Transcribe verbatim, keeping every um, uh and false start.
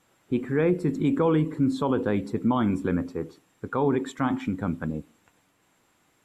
He created Egoli Consolidated Mines Limited, a gold extraction company.